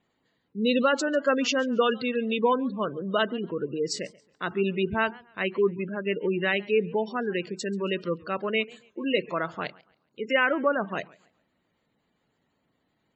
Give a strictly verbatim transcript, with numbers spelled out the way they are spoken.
নির্বাচন কমিশন দলটির নিবন্ধন বাতিল করে দিয়েছে। আপিল বিভাগ হাইকোর্ট বিভাগের ওই রায়কে বহাল রেখেছেন বলে প্রজ্ঞাপনে উল্লেখ করা হয়। এতে আরো বলা হয়,